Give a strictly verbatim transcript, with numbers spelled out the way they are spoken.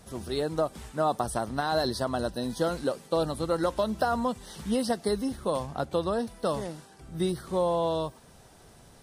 sufriendo, no va a pasar nada, le llama la atención, lo, todos nosotros lo contamos. ¿Y ella qué dijo a todo esto? ¿Qué? Dijo,